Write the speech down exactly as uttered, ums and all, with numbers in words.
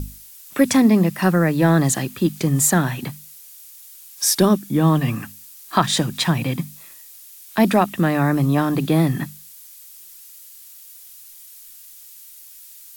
pretending to cover a yawn as I peeked inside. "Stop yawning," Hasho chided. I dropped my arm and yawned again.